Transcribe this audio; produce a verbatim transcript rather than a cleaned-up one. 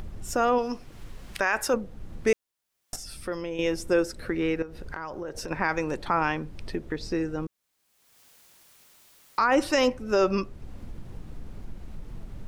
So that's a big for me, is those creative outlets and having the time to pursue them. I think the